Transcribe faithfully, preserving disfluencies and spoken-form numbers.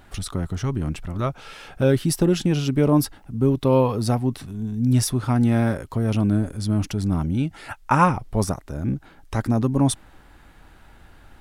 wszystko jakoś objąć, prawda? Historycznie rzecz biorąc, był to zawód niesłychanie kojarzony z mężczyznami, a poza tym, tak na dobrą sprawę,